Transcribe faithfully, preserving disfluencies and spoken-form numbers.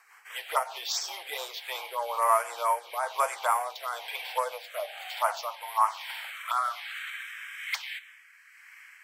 you've got this shoegaze thing going on, you know, My Bloody Valentine, Pink Floyd, that's type, type stuff going on. Um,